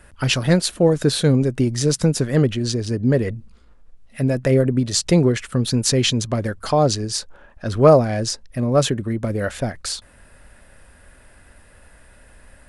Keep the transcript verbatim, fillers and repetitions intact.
I shall henceforth assume that the existence of images is admitted, and that they are to be distinguished from sensations by their causes, as well as, in a lesser degree, by their effects.